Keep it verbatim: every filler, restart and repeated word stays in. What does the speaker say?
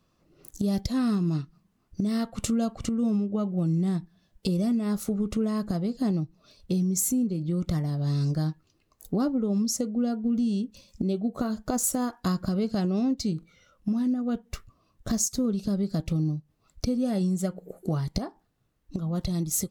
Yataama n'akutulakutula omugwa gwonna era n'afubutula akabe kano emisinde gy'otalabanga. Wabula omusegula guli ne gukakasa akabe kano nti, mwana wattu kasita oli kabe katono teri ayinza kukukwata nga watandise